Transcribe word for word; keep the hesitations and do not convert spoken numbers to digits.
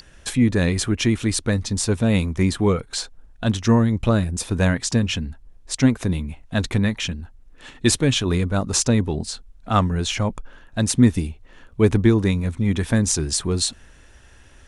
few days were chiefly spent in surveying these works and drawing plans for their extension, strengthening, and connection, especially about the stables, armourer's shop, and smithy, where the building of new defences was